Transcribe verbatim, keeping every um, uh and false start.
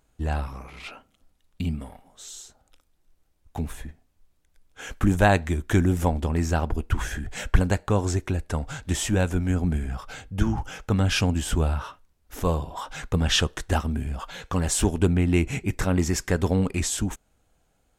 large, immense, confus, plus vague que le vent dans les arbres touffus, plein d'accords éclatants, de suaves murmures, doux comme un chant du soir, fort comme un choc d'armure, quand la sourde mêlée étreint les escadrons et souffle